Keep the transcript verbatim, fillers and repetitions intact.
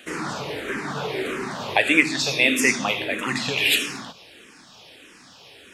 I think it's just a namesake mic. I can't hear it.